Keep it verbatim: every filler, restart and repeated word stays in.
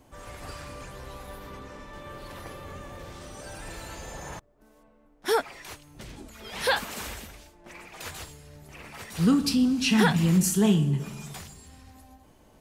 Blue team champion slain.